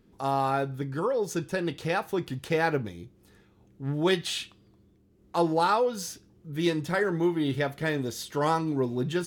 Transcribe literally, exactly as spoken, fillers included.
Uh, the girls attend a Catholic academy, which allows the entire movie to have kind of the strong religious